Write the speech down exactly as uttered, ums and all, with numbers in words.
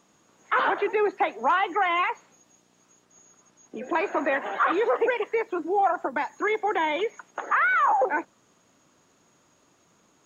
What you do is take ryegrass, you place them there. You rinse this with water for about three or four days. Ow! Uh,